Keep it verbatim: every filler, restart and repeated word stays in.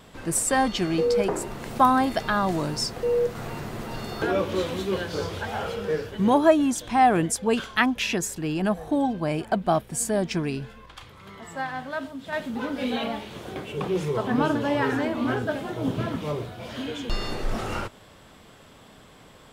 The surgery takes five hours. Mohayi's parents wait anxiously in a hallway above the surgery.